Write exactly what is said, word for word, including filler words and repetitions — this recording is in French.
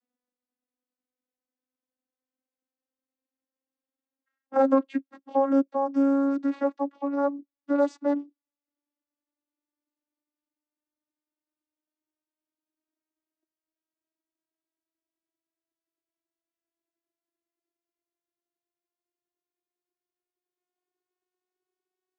Alors tu peux prendre le temps de, de faire ton programme de la semaine.